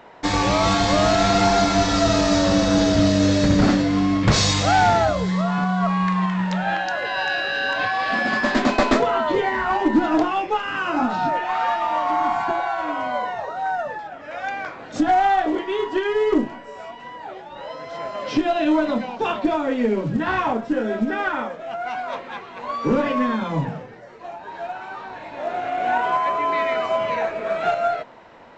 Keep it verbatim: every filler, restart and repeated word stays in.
Chili, where the fuck are you? Now, Chili, now! Right now.